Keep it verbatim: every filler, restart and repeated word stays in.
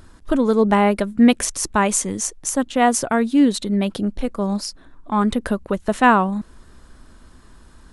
Put a little bag of mixed spices, such as are used in making pickles, on to cook with the fowl.